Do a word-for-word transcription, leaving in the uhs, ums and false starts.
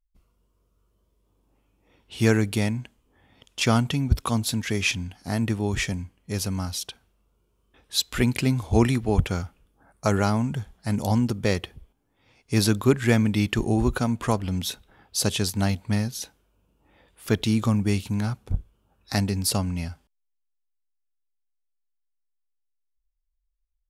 Here again, chanting with concentration and devotion is a must. Sprinkling holy water around and on the bed is a good remedy to overcome problems such as nightmares, fatigue on waking up, and insomnia.